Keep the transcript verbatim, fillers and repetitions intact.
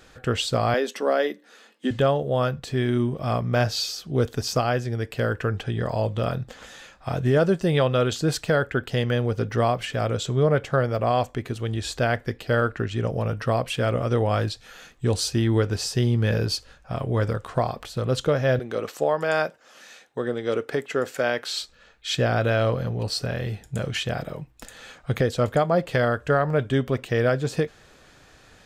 character sized right. You don't want to uh, mess with the sizing of the character until you're all done. Uh, the other thing you'll notice, this character came in with a drop shadow, so we want to turn that off because when you stack the characters, you don't want a drop shadow. Otherwise, you'll see where the seam is, uh, where they're cropped. So let's go ahead and go to Format. We're going to go to Picture Effects, Shadow, and we'll say No Shadow. Okay, so I've got my character. I'm going to duplicate it. I just hit